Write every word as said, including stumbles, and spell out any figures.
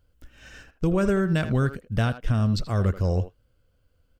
The weather network dot com's article,